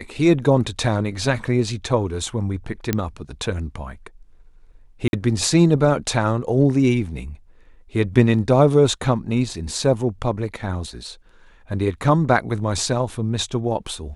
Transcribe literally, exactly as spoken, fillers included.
He had gone to town exactly as he told us when we picked him up at the turnpike. He had been seen about town all the evening. He had been in divers companies in several public houses, and he had come back with myself and Mister Wopsle